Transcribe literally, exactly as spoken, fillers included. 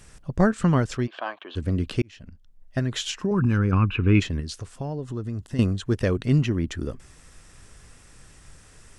Apart from our three factors of indication, an extraordinary observation is the fall of living things without injury to them.